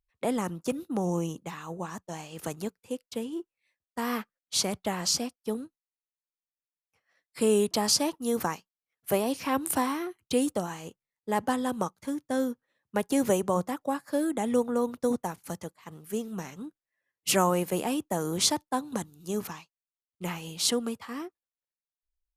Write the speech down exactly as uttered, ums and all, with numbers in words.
Để làm chín mùi đạo quả tuệ và nhất thiết trí, ta sẽ tra xét chúng. Khi tra xét như vậy, vị ấy khám phá trí tuệ là ba la mật thứ tư mà chư vị Bồ Tát quá khứ đã luôn luôn tu tập và thực hành viên mãn. Rồi vị ấy tự sách tấn mình như vậy. Này Sumetha,